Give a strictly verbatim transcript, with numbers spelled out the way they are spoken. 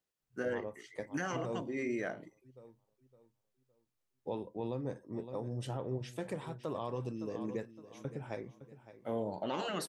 ده معرفش، كانت لها غريبة علاقة أوي. بإيه يعني؟ والله والله ما م- ومش ع- ومش فاكر حتى الأعراض اللي اللي جت، مش فاكر حاجة. اه، أنا عمري ما